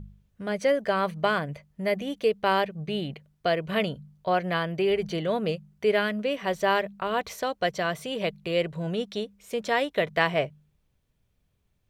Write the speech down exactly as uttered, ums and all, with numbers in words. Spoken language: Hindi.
मजलगाँव बांध, नदी के पार बीड, परभणी और नांदेड़ जिलों में तिरानवे हजार आठ सौ पचासी हेक्टेयर भूमि की सिंचाई करता है।